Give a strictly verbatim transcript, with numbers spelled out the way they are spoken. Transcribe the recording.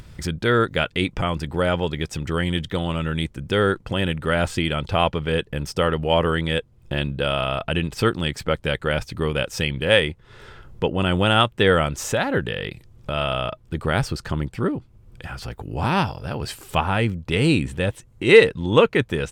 of dirt, got eight pounds of gravel to get some drainage going underneath the dirt, planted grass seed on top of it, and started watering it. And uh, I didn't certainly expect that grass to grow that same day. But when I went out there on Saturday, uh, the grass was coming through. And I was like, wow, that was five days. That's it. Look at this.